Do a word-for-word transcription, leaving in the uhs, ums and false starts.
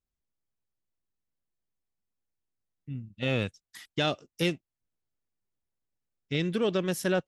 Hmm, evet. Ya en, Enduro'da mesela